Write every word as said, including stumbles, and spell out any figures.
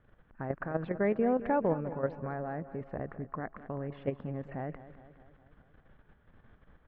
"I have caused a great deal of trouble in the course of my life," he said, regretfully shaking his head.